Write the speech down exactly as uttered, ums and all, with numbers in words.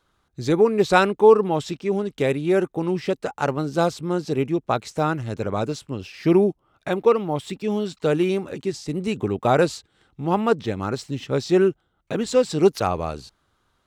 زیبون Nissin کوٚر موسیٖقی ہُنٛد کیریئر کنۄہ شیتھ ارۄنزاہ ہَس منٛز ریڈیو پاکستان حیدرآبادس منٛز شروٗع أمۍ کوٚر موسیٖقی ہٕنٛز تٔعلیٖم أکِس سندھی گلوکارس محمد جیمانس نِش حٲصِل أمِس ٲس رٕژ آواز